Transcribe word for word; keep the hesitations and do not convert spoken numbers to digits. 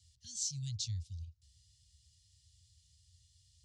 Elsie went cheerfully.